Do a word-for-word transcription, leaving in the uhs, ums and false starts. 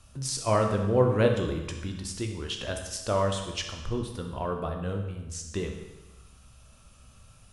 are the more readily to be distinguished, as the stars which compose them are by no means dim.